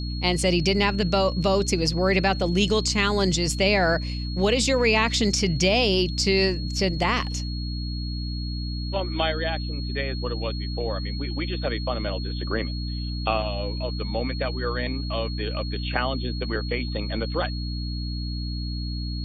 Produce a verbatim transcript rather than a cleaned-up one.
and said he didn't have the bo- votes. He was worried about the legal challenges there. What is your reaction today to to that? Well, my reaction today is what it was before. I mean, we, we just have a fundamental disagreement uh, of the moment that we are in, of the of the challenges that we're facing, and the threat.